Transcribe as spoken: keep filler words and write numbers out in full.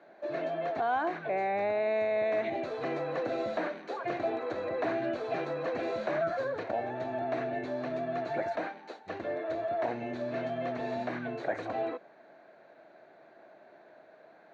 Oke. Om Flexo. Om Flexo.